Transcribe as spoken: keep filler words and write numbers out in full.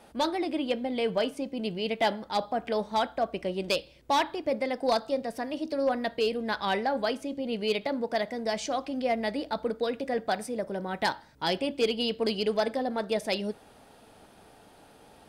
Mangalagiri MLA వైసీపీని వీడటం అప్పట్లో hot topic అయ్యింది. పార్టీ పెద్దలకు అత్యంత సన్నిహితుడు అన్న పేరున్న ఆళ్ల వైసీపీని వీడటం ఒక రకంగా షాకింగే అన్నది అప్పుడు పొలిటికల్ పరిశీలకుల మాట. అయితే తిరిగి ఇప్పుడు ఇరు వర్గాల మధ్య సయోధ్య